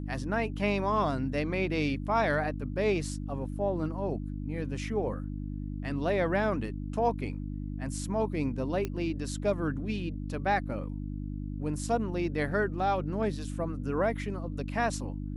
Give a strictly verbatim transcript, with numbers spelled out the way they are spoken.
As night came on, they made a fire at the base of a fallen oak near the shore, and lay around it, talking and smoking the lately discovered weed tobacco, when suddenly they heard loud noises from the direction of the castle,